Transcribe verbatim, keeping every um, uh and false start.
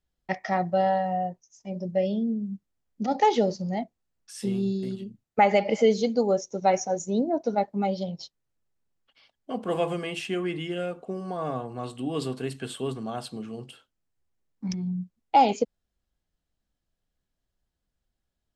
acaba sendo bem vantajoso, né? Sim, E... entendi. Mas aí precisa de duas. Tu vai sozinho ou tu vai com mais gente? Não, provavelmente eu iria com uma, umas duas ou três pessoas no máximo junto. Hum. É, esse